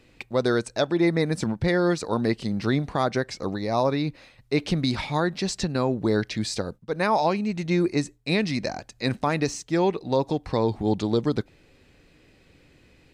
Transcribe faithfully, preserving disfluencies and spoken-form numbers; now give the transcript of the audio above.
Whether it's everyday maintenance and repairs or making dream projects a reality, it can be hard just to know where to start. But now all you need to do is Angie that and find a skilled local pro who will deliver the